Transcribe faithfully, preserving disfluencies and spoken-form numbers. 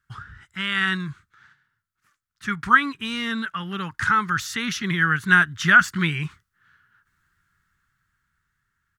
and to bring in a little conversation here, it's not just me.